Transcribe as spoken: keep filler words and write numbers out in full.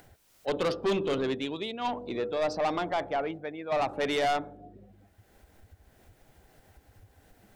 Otros puntos de Vitigudino y de toda Salamanca que habéis venido a la feria